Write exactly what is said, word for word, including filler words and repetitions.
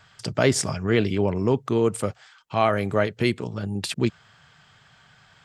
the baseline, really. You want to look good for hiring great people. And we